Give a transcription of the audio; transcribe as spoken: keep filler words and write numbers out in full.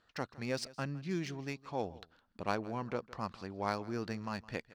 struck me as unusually cold, but I warmed up promptly while wielding my pick.